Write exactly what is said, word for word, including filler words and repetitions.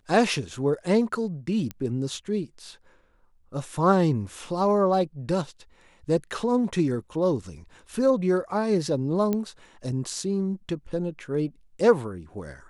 Ashes were ankle-deep in the streets, a fine flour-like dust that clung to your clothing, filled your eyes and lungs, and seemed to penetrate everywhere.